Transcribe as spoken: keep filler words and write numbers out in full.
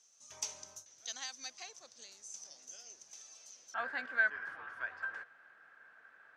Can I have my paper, please? Oh, no. Oh, thank you very much.